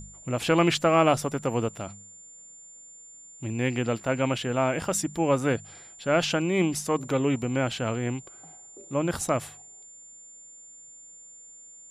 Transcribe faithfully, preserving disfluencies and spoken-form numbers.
ולאפשר למשטרה לעשות את עבודתה. מנגד עלתה גם השאלה איך הסיפור הזה, שהיה שנים סוד גלוי במאה שערים, לא נחשף.